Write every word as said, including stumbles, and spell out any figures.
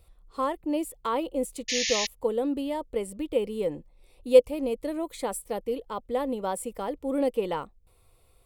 Harkness I institute of Columbia Presbyterian येथे नेत्ररोगशास्त्रातील आपला निवासीकाल पूर्ण केला.